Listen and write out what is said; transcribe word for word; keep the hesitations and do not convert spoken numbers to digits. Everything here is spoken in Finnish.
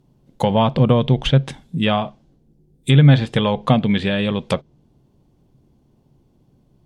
kovat odotukset ja ilmeisesti loukkaantumisia ei ollut